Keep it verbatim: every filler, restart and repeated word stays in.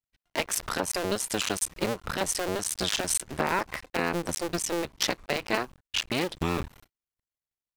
expressionistisches, impressionistisches Werk, ähm, das so ein bisschen mit Chet Baker spielt. Hm.